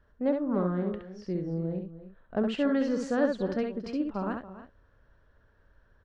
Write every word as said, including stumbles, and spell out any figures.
Never mind, soothingly. I'm sure Missus Sudds will take the teapot.